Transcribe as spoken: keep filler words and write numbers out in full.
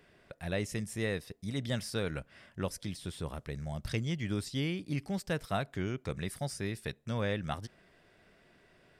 À la S N C F, il est bien le seul. Lorsqu'il se sera pleinement imprégné du dossier, il constatera que, comme les Français fêtent Noël mardi,